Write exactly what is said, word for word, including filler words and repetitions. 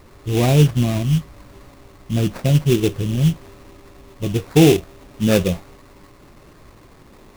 The wise man might change his opinion, but the fool never.